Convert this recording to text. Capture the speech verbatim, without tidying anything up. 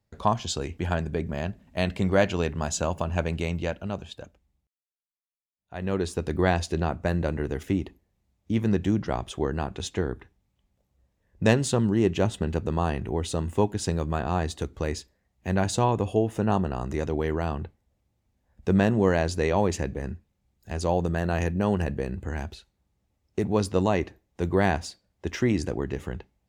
cautiously behind the big man and congratulated myself on having gained yet another step. I noticed that the grass did not bend under their feet. Even the dewdrops were not disturbed. Then some readjustment of the mind or some focusing of my eyes took place, and I saw the whole phenomenon the other way round. The men were as they always had been, as all the men I had known had been, perhaps. It was the light, the grass, the trees that were different,